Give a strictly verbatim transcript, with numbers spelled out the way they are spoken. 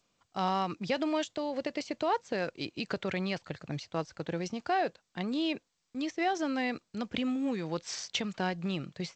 Ам, я думаю, что вот эта ситуация, и и которые несколько там ситуаций, которые возникают, они не связаны напрямую вот с чем-то одним. То есть